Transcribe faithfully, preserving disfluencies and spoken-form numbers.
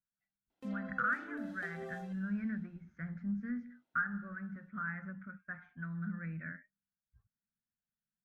When I have read a million of these sentences, I'm going to apply as a professional narrator.